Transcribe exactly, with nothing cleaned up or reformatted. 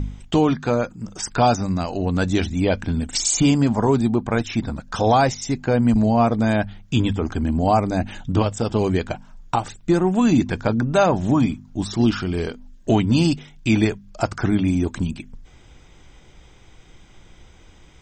только сказано о Надежде Яковлевне, всеми вроде бы прочитано. Классика мемуарная, и не только мемуарная, двадцатого века. А впервые-то когда вы услышали о ней или открыли ее книги?